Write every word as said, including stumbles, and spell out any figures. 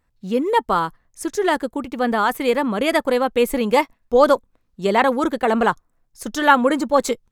என்னப்பா சுற்றுலாக்கு கூட்டிட்டு வந்த ஆசிரியர மரியாதை குறைவா பேசுறீங்க? போதும், எல்லாரும் ஊருக்கு கெளம்பலாம். சுற்றுலா முடிஞ்சு போச்சு.